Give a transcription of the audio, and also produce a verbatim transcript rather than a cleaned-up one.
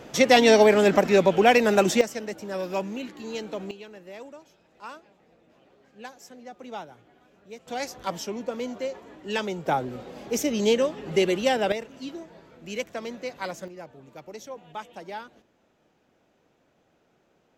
Siete años de gobierno del Partido Popular, en Andalucía se han destinado dos mil quinientos millones de euros a la sanidad privada. Y esto es absolutamente lamentable. Ese dinero debería de haber ido directamente a la sanidad pública. Por eso basta ya